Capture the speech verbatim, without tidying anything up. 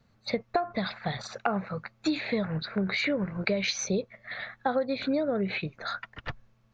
Cette interface invoque différentes fonctions en langage C à redéfinir dans le filtre.